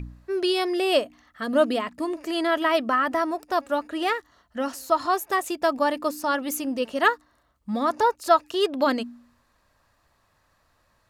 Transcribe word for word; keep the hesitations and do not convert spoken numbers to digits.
बिएमले हाम्रो भ्याकुम क्लिनरलाई बाधामुक्त प्रक्रिया र सहजतासित गरेको सर्भिसिङ देखेर म त चकित बनेँ।